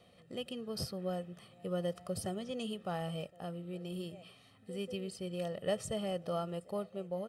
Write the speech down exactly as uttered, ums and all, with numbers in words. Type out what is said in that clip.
लेकिन वो सुबह इबादत को समझ नहीं पाया है, अभी भी नहीं। जी टीवी सीरियल रब से है दुआ में कोर्ट में बहुत